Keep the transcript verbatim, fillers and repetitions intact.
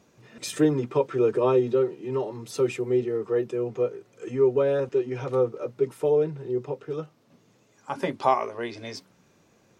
Extremely popular guy. You don't, you're not on social media a great deal, but are you aware that you have a, a big following and you're popular? I think part of the reason is